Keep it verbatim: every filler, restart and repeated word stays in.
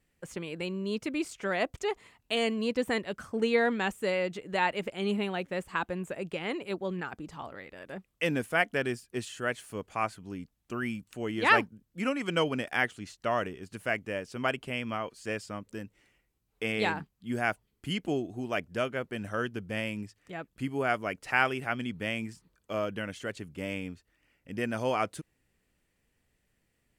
to me. They need to be stripped and need to send a clear message that if anything like this happens again, it will not be tolerated. And the fact that it's, it's stretched for possibly three, four years, yeah. like you don't even know when it actually started. It's the fact that somebody came out, said something, and yeah. you have people who like dug up and heard the bangs. Yep. People have like tallied how many bangs uh, during a stretch of games. And then the whole Altuve